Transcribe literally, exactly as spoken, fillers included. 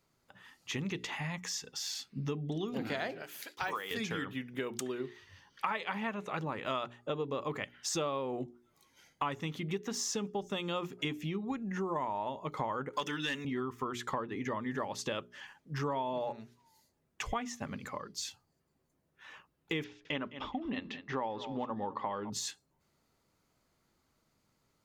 Jin-Gitaxias, the blue okay. Predator. I figured you'd go blue. I, I had a, I like, uh, uh, okay, so I think you'd get the simple thing of if you would draw a card other than your first card that you draw on your draw step, draw mm-hmm. twice that many cards. If an opponent draws one or more cards,